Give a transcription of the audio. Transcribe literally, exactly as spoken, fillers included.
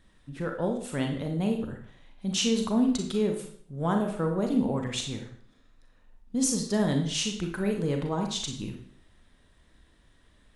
your old friend and neighbor, and she is going to give one of her wedding orders here. Missus Dunn should be greatly obliged to you."